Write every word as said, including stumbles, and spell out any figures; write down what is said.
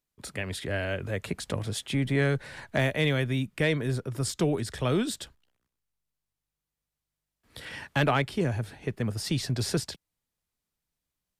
what's the game? Uh, their Kickstarter studio. Uh, anyway, the game is the store is closed, and IKEA have hit them with a cease and desist